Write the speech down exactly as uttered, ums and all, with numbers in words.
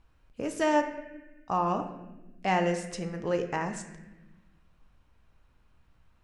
Is that all? Alice timidly asked.